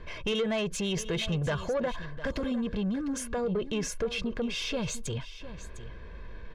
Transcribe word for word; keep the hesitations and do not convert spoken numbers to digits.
или найти источник дохода, который непременно стал бы источником счастья.